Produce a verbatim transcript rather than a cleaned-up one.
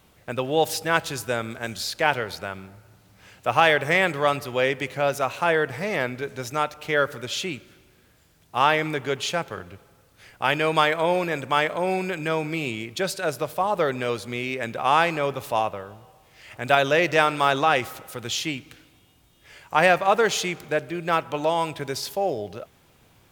and the wolf snatches them and scatters them. The hired hand runs away because a hired hand does not care for the sheep. I am the good shepherd. I know my own, and my own know me, just as the Father knows me, and I know the Father. And I lay down my life for the sheep. I have other sheep that do not belong to this fold.